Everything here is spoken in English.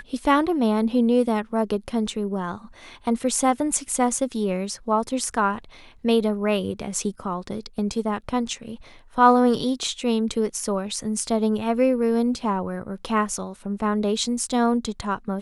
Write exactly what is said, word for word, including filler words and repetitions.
He found a man who knew that rugged country well, and for seven successive years Walter Scott made a raid, as he called it, into that country, following each stream to its source and studying every ruined tower or castle from foundation stone to topmost